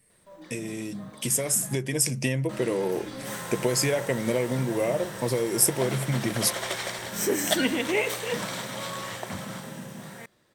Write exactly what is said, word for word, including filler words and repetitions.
eh, quizás detienes el tiempo, pero te puedes ir a caminar a algún lugar. O sea, este poder es multifuncional.